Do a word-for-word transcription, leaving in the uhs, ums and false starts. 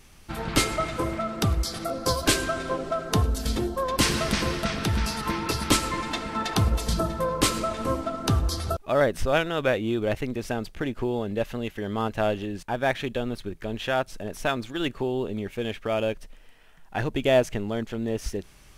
Alright, so I don't know about you, but I think this sounds pretty cool, and definitely for your montages. I've actually done this with gunshots, and it sounds really cool in your finished product. I hope you guys can learn from this. It